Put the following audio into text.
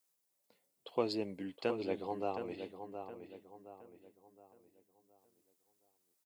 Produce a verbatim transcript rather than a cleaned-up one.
Troisième bulletin de la grande armée.